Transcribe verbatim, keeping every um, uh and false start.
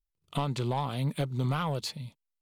underlying abnormality.